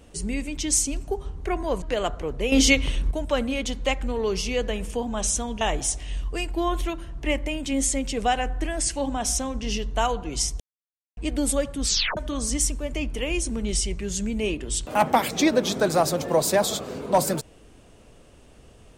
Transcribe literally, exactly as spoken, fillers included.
dois mil e vinte e cinco, promovido pela Prodenge, Companhia de Tecnologia da Informação do País. O encontro pretende incentivar a transformação digital do Estado e dos oitocentos e cinquenta e três municípios mineiros. A partir da digitalização de processos, nós temos